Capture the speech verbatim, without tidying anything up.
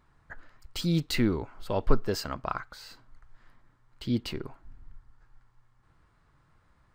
T two. So I'll put this in a box. T two.